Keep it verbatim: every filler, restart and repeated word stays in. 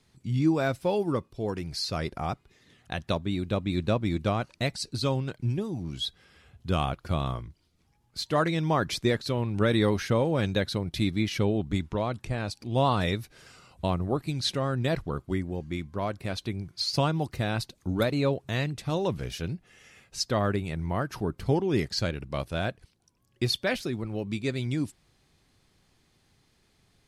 U F O reporting site up at w w w dot x zone news dot com. Starting in March, the X Zone Radio Show and X Zone T V show will be broadcast live on Working Star Network. We will be broadcasting simulcast radio and television starting in March. We're totally excited about that, especially when we'll be giving you